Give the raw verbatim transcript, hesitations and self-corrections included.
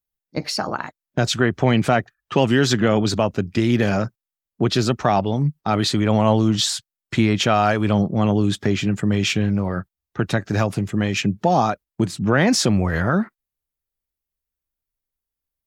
excel at. That's a great point. In fact, twelve years ago, it was about the data, which is a problem. Obviously, we don't want to lose P H I. We don't want to lose patient information or protected health information. But with ransomware,